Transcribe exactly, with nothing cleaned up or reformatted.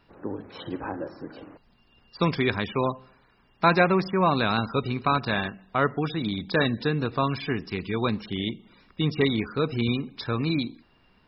都期盼的事情。宋楚瑜还说，大家都希望两岸和平发展，而不是以战争的方式解决问题，并且以和平、诚意